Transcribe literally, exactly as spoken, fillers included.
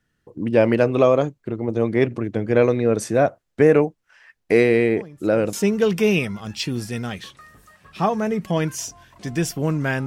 Ya mirando la hora, creo que me tengo que ir porque tengo que ir a la universidad, pero eh, la verdad. Single game on Tuesday night. How many points did this one man